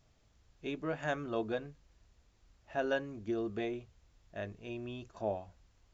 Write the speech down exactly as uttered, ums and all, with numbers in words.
Abraham Logan Helen Gilbey and Amy Khor